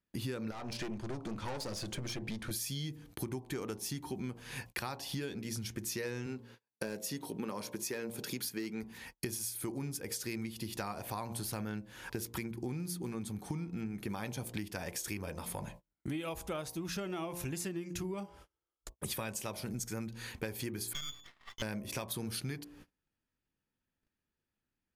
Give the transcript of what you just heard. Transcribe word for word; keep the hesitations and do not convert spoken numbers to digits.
hier im Laden steht ein Produkt und kaufst, also typische B zwei C-Produkte oder Zielgruppen, gerade hier in diesen speziellen äh, Zielgruppen und auch speziellen Vertriebswegen ist es für uns extrem wichtig, da Erfahrung zu sammeln. Das bringt uns und unserem Kunden gemeinschaftlich da extrem weit nach vorne. Wie oft warst du schon auf Listening Tour? Ich war jetzt, glaube ich, schon insgesamt bei vier bis fünf. Ähm, ich glaube, so im Schnitt